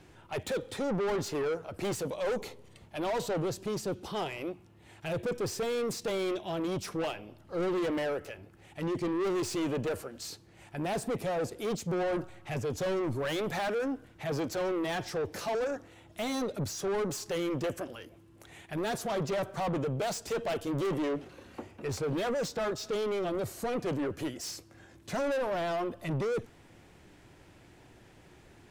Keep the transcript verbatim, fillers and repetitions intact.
I took two boards here, a piece of oak and also this piece of pine, and I put the same stain on each one, early American, and you can really see the difference. And that's because each board has its own grain pattern, has its own natural color, and absorbs stain differently. And that's why, Jeff, probably the best tip I can give you is to never start staining on the front of your piece. Turn it around and do it